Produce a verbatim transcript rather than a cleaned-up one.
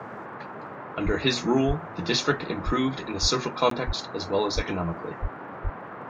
Under his rule, the district improved in the social context as well as economically.